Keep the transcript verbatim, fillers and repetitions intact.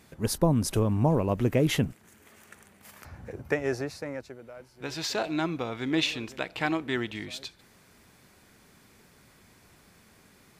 It responds to a moral obligation. There's a certain number of emissions that cannot be reduced.